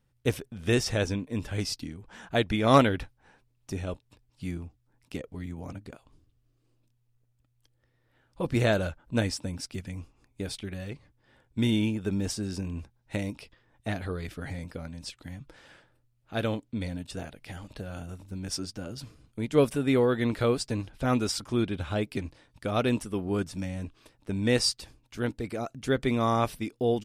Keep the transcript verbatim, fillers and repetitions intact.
If this hasn't enticed you, I'd be honored to help you get where you want to go. Hope you had a nice Thanksgiving yesterday. Me, the missus, and Hank, at Hooray for Hank on Instagram. I don't manage that account. Uh, the missus does. We drove to the Oregon coast and found a secluded hike and got into the woods, man. The mist dripping, dripping off the old